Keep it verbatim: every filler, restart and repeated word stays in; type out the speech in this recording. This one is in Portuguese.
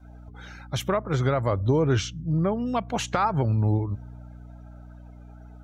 As próprias gravadoras não apostavam no